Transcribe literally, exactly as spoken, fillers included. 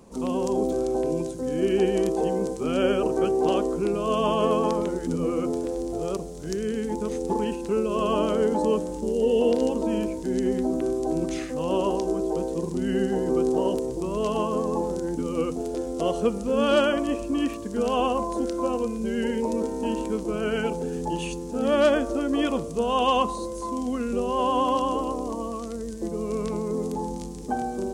Kaut und geht im Werk der Kleine, der Peter spricht leise vor sich hin und schaut betrübet auf beide. Ach, wenn ich nicht gar zu vernünftig wär, ich täte mir was zu leid.